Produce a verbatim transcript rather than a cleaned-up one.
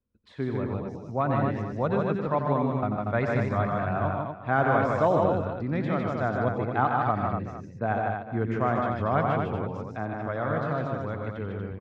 two levels. One is, what is the problem I'm facing right now? How do I solve it? You need to understand what the outcome is that you're trying to drive towards and prioritize the work you're doing